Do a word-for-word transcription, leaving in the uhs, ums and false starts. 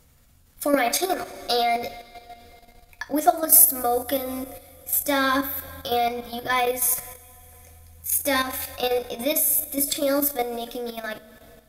for my channel. And with all the smoke and stuff and you guys stuff, and this this channel's been making me like